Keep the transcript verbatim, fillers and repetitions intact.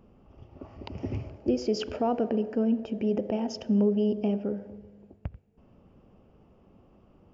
This is probably going to be the best movie ever.